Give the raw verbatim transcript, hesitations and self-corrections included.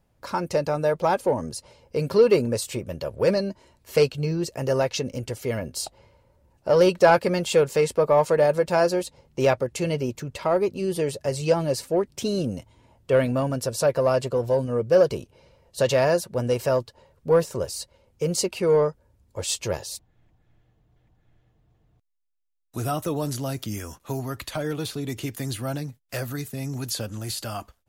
content on their platforms, including mistreatment of women, fake news, and election interference. A leaked document showed Facebook offered advertisers the opportunity to target users as young as fourteen during moments of psychological vulnerability, such as when they felt worthless, insecure, or stressed. Without the ones like you, who work tirelessly to keep things running, everything would suddenly stop.